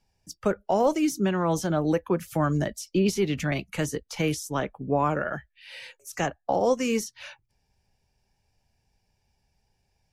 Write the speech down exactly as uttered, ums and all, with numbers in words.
put all these minerals in a liquid form that's easy to drink because it tastes like water. It's got all these